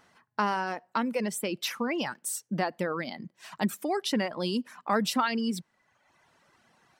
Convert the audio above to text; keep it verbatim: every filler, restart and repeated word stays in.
uh, I'm going to say, trance that they're in. Unfortunately, our Chinese